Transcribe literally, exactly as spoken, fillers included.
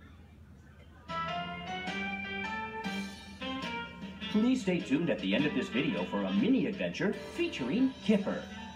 Please stay tuned at the end of this video for a mini adventure featuring Kipper.